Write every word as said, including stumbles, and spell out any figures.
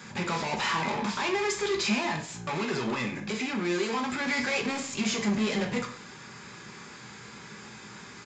Pickleball paddle. I never stood a chance. A win is a win. If you really want to prove your greatness, you should compete in the pickle...